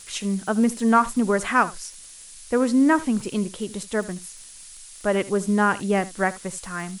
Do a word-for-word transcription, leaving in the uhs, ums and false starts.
of Mister Nosnibor's house. There was nothing to indicate disturbance, but it was not yet breakfast time.